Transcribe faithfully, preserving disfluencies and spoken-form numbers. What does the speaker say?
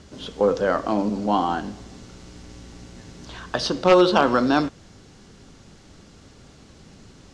or their own wine. I suppose I remember